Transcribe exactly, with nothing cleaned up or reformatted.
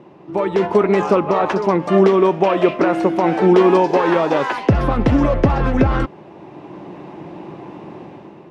Voglio un cornetto al bacio, fanculo, lo voglio presto, fanculo, lo voglio adesso. Fanculo Padula.